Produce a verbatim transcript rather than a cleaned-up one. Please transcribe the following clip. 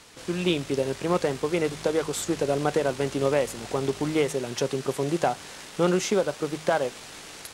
Più limpida nel primo tempo viene tuttavia costruita dal Matera al ventinovesimo, quando Pugliese, lanciato in profondità, non riusciva ad approfittare